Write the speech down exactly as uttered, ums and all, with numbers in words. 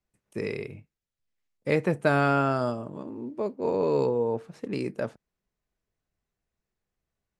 Este, este está un poco facilita.